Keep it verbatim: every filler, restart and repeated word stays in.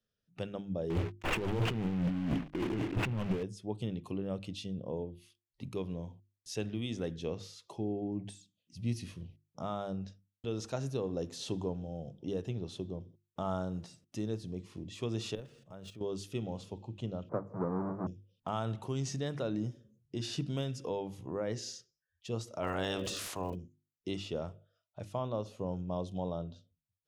pen number. She was working in the eighteen hundreds, working in the colonial kitchen of the governor. Saint Louis is like just cold. It's beautiful. And there was a scarcity of like sorghum or, yeah, I think it was sorghum. And they needed to make food. She was a chef and she was famous for cooking and everything. And coincidentally, a shipment of rice just arrived from Asia. I found out from Miles Morland.